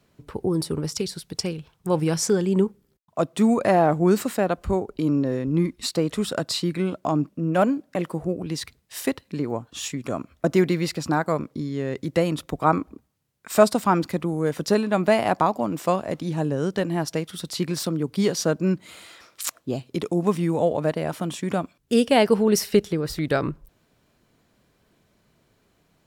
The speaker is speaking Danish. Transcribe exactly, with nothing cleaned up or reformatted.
på Odense Universitetshospital, hvor vi også sidder lige nu. Og du er hovedforfatter på en øh, ny statusartikel om non-alkoholisk fedtleversygdom. Og det er jo det, vi skal snakke om i, øh, i dagens program. Først og fremmest kan du øh, fortælle lidt om, hvad er baggrunden for, at I har lavet den her statusartikel, som jo giver sådan ja, et overview over, hvad det er for en sygdom? Ikke alkoholisk fedtleversygdom.